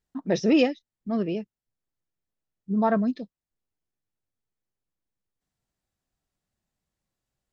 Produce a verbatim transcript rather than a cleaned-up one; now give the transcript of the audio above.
Mas devias, não devias. Demora muito.